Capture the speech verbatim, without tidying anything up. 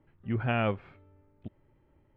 you have